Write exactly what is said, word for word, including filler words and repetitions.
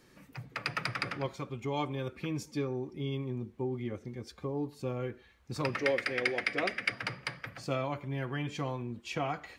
locks up the drive. Now the pin's still in in the ball gear, I think that's called. So this whole drive's now locked up. So I can now wrench on the chuck